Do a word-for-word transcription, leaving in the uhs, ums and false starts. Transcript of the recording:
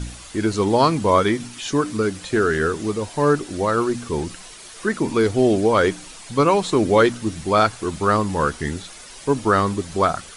It is a long-bodied, short-legged terrier with a hard, wiry coat, frequently whole white, but also white with black or brown markings, or brown with black.